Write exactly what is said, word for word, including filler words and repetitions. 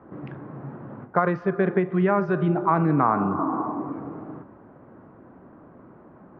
care se perpetuează din an în an.